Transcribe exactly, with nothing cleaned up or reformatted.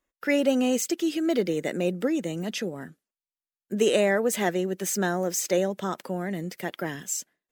creating a sticky humidity that made breathing a chore. The air was heavy with the smell of stale popcorn and cut grass.